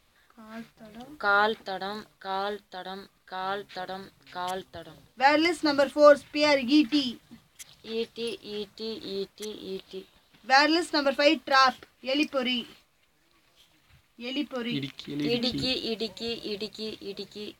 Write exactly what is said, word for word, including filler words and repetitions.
கால் தடம் கால் தடம் கால் தடம் கால் தடம் கால் தடம். Word list number four. Spear. Et. Et. Et. Et. Et. Word list number five. Trap. Elipori. Elipori. Idiki. Idiki. Idiki. Idiki.